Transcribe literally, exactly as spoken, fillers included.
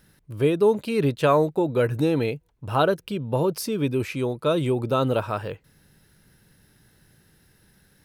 वेदों की ऋचाओं को गढ़ने में भारत की बहुत सी विदुषियों का योगदान रहा है।